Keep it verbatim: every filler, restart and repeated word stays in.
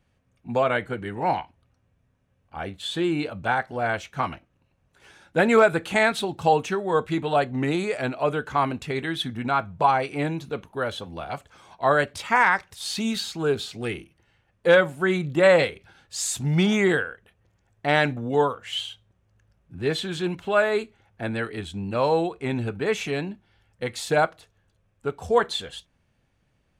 but I could be wrong. I see a backlash coming. Then you have the cancel culture, where people like me and other commentators who do not buy into the progressive left are attacked ceaselessly, every day, smeared, and worse. This is in play, and there is no inhibition except the court system.